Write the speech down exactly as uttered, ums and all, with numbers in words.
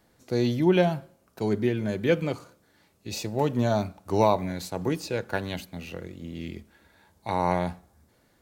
Это июля, колыбельная бедных, и сегодня главное событие, конечно же, и а,